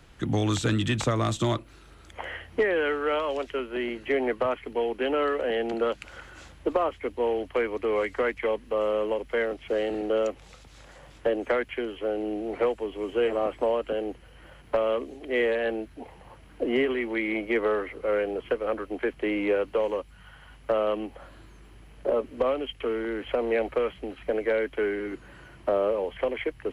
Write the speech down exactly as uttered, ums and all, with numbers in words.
Good ballers, and you did so last night. Yeah, uh, I went to the junior basketball dinner, and uh, the basketball people do a great job. Uh, a lot of parents and uh, and coaches and helpers was there last night, and uh, yeah, and yearly we give her in the seven hundred fifty dollars um, uh, bonus to some young person that's going to go to uh, or scholarship to